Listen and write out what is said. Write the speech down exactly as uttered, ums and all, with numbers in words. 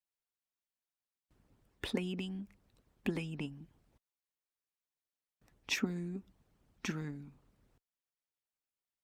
pleading, bleeding, true, drew,